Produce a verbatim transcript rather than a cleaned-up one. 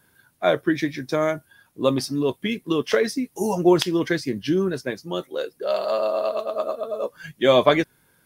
I appreciate your time. Love me some Lil Peep, Lil Tracy. Oh, I'm going to see Lil Tracy in June. That's next month. Let's go. Yo, if I get